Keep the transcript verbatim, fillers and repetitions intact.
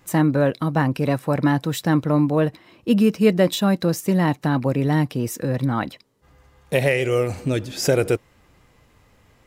Cemből, a bánki református templomból igét hirdet Sajtos Szilárd tábori lelkész őrnagy. E helyről nagy szeretet